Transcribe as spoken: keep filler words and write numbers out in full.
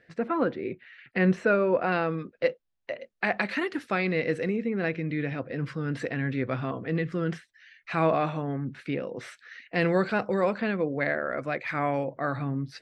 stuffology. And so um, it, I, I kind of define it as anything that I can do to help influence the energy of a home and influence how a home feels. And we're we're all kind of aware of like how our homes